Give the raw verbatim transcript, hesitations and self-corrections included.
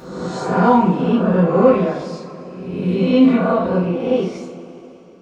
Strong, capable warriors. You think you got what it takes.